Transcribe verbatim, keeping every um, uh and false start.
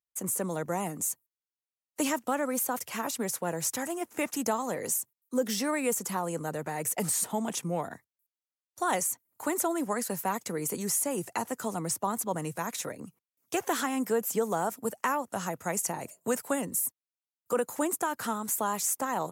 and similar brands. They have buttery soft cashmere sweaters starting at fifty dollars, luxurious Italian leather bags, and so much more. Plus, Quince only works with factories that use safe, ethical, and responsible manufacturing. Get the high-end goods you'll love without the high price tag with Quince. Go to quince.com slash style